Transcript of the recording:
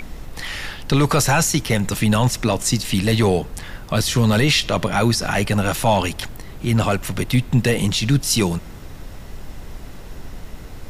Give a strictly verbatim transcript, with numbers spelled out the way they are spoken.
Der Lukas Hässig kennt den Finanzplatz seit vielen Jahren. Als Journalist, aber auch aus eigener Erfahrung. Innerhalb von bedeutenden Institutionen.